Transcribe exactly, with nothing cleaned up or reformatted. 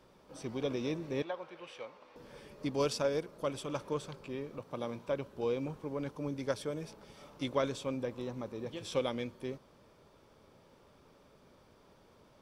se pudiera leer, leer la Constitución y poder saber cuáles son las cosas que los parlamentarios podemos proponer como indicaciones y cuáles son de aquellas materias que solamente